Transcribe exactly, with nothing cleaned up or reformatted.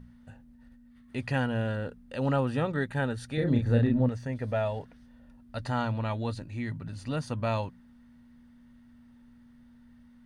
it kind of, and when I was younger, it kind of scared me because I didn't want to think about a time when I wasn't here. But it's less about